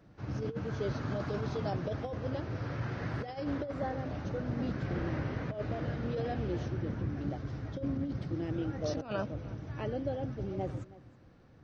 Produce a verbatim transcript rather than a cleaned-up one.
زیر دوشش موتور میشدم بقابونم زنگ بزنم چون میتونم بابانم میارم نشونتون میدم چون میتونم این کار رو. الان دارم به